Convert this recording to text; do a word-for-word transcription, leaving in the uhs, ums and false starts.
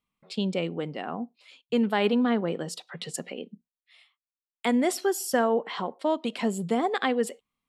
fourteen-day window, inviting my waitlist to participate. And this was so helpful because then I was